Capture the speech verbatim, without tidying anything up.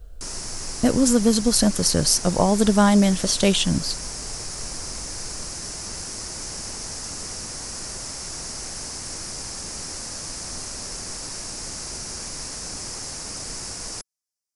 It was the visible synthesis of all the divine manifestations.